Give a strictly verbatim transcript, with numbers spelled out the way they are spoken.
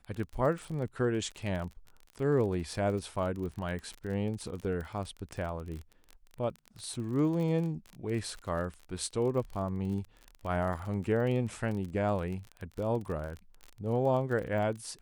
I departed from the Kurdish camp thoroughly satisfied with my experience of their hospitality, but the cerulean waist-scarf bestowed upon me by our Hungarian friend Igali at Belgrade no longer adds